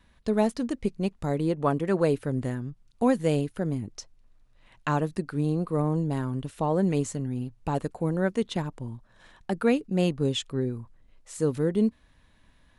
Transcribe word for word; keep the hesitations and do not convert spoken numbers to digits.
The rest of the picnic party had wandered away from them, or they from it. Out of the green-grown mound of fallen masonry by the corner of the chapel, a great maybush grew, silvered and